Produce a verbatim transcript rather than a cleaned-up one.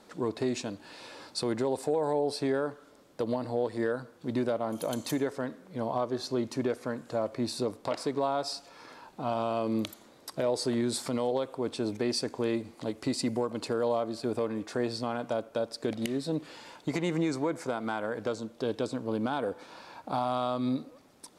rotation. So we drill the four holes here, the one hole here. We do that on, on two different, you know, obviously two different uh, pieces of plexiglass. Um, I also use phenolic, which is basically like P C board material, obviously without any traces on it. That, that's good to use. And you can even use wood for that matter. It doesn't, it doesn't really matter. Um,